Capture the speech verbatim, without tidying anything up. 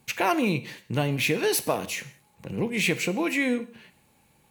Nóżkami, daj mi się wyspać. Ten drugi się przebudził